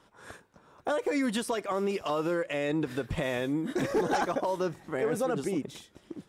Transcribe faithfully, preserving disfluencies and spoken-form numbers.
I like how you were just like on the other end of the pen, like all the. It was on a beach. Like...